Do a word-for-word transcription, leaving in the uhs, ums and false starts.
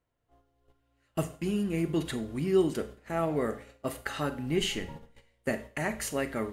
of being able to wield a power of cognition that acts like a